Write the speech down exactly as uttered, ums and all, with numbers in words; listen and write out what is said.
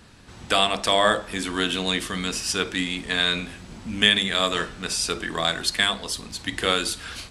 Donna Tartt, he's originally from Mississippi, and many other Mississippi writers, countless ones, because